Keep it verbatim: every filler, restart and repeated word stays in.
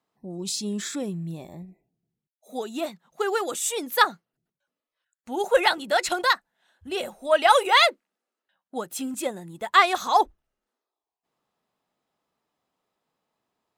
无心睡眠。火焰会为我殉葬，不会让你得逞的，烈火燎原！我听见了你的哀嚎。